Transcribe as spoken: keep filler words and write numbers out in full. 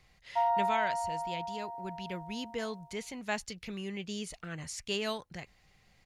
Navarra says the idea would be to rebuild disinvested communities on a scale that